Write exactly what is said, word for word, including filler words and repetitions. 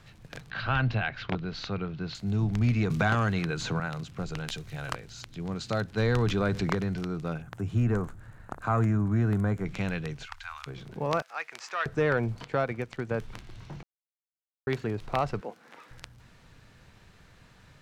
contacts with this sort of this new media barony that surrounds presidential candidates. Do you want to start there, or would you like to get into the, the, the heat of how you really make a candidate through television? Well, I, I can start there and try to get through that briefly as possible.